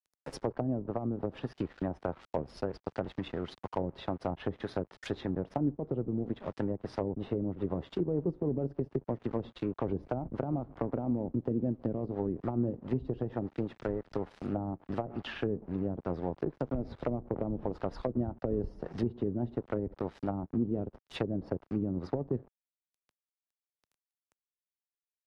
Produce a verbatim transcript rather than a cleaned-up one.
Spotkania odbywamy we wszystkich miastach w Polsce. Spotkaliśmy się już z około tysiąc sześćset przedsiębiorcami po to, żeby mówić o tym, jakie są dzisiaj możliwości. Województwo lubelskie z tych możliwości korzysta. W ramach programu Inteligentny Rozwój mamy dwieście sześćdziesiąt pięć projektów na dwa i trzy miliarda złotych. Natomiast w ramach programu Polska Wschodnia to jest dwieście jedenaście projektów na miliard siedemset milionów złotych.